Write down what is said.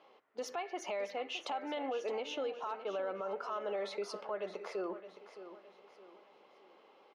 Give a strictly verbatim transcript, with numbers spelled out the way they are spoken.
Despite his heritage, Tubman was initially popular among commoners who supported the coup.